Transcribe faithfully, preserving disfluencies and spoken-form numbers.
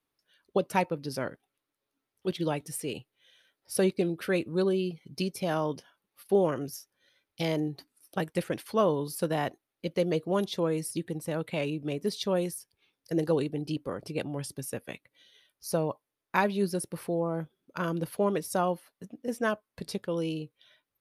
What type of dessert would you like to see? So you can create really detailed forms and like different flows so that if they make one choice, you can say, okay, you made this choice, and then go even deeper to get more specific. So I've used this before. Um, the form itself is is not particularly